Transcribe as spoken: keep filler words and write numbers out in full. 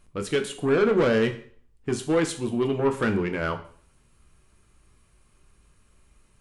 Let's get squared away. His voice was a little more friendly now.